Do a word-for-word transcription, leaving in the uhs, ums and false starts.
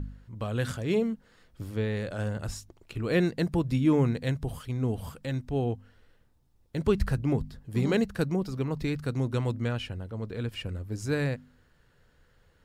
בעלי חיים, וכאילו אין, אין פה דיון, אין פה חינוך, אין פה, אין פה התקדמות. ואם אין התקדמות, אז גם לא תהיה התקדמות גם עוד מאה שנה, גם עוד אלף שנה. וזה,